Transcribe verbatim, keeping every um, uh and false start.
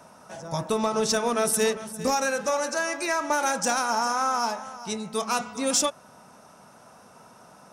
কত মানুষ এমন আছে ঘরের দরজায় গিয়া মারা যায় কিন্তু আত্মীয়